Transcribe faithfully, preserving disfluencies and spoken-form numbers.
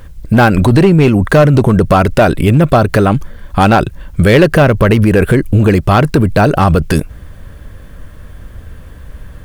நான் குதிரை மேல் உட்கார்ந்து கொண்டு பார்த்தால் என்ன பார்க்கலாம்? ஆனால் வேளக்கார படை வீரர்கள் உங்களை பார்த்து விட்டால் ஆபத்து.